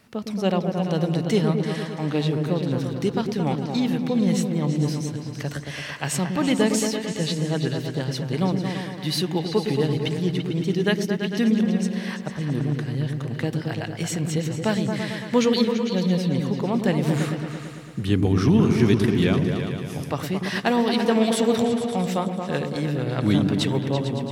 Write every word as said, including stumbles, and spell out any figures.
Partons à la rencontre d'un homme de terrain engagé au cœur de notre département, Yves Pommiès, né en mille neuf cent cinquante-quatre à Saint-Paul-les-Dax, secrétaire général de la Fédération des Landes du Secours Populaire et pilier du comité de Dax depuis deux mille onze, après une longue carrière comme cadre à la S N C F à Paris. Bonjour Yves, bienvenue à ce micro, comment allez-vous ? Bien bonjour, je vais très bien. Bon, parfait. Alors évidemment, on se retrouve enfin, euh, Yves, après oui. un petit report